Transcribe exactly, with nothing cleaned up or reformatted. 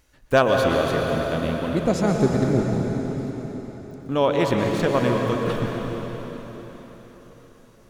Tällaisia asioita, mitä niin kuin... Mitä sääntöjä piti muuttaa? No esimerkiksi sellainen juttu, että